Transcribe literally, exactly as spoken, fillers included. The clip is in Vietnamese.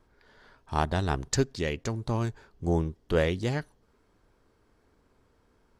Họ đã làm thức dậy trong tôi nguồn tuệ giác